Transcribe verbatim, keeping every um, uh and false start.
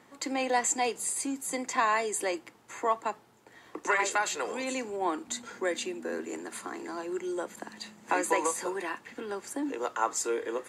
To me last night, suits and ties, like proper British fashion awards. I really want Reggie and Burley in the final. I would love that. People I was like, so would I. People love them. People absolutely love